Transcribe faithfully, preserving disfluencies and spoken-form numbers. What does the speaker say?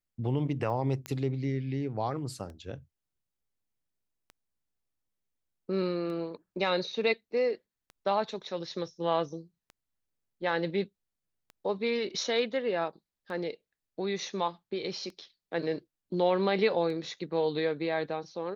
Bunun bir devam ettirilebilirliği var mı sence? Hmm, yani sürekli daha çok çalışması lazım. Yani bir o bir şeydir ya, hani uyuşma, bir eşik, hani normali oymuş gibi oluyor bir yerden sonra.